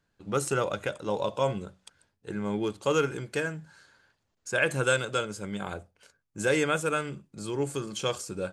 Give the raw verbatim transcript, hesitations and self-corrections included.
بس لو أك... لو أقمنا الموجود قدر الإمكان، ساعتها ده نقدر نسميه عدل. زي مثلا ظروف الشخص ده،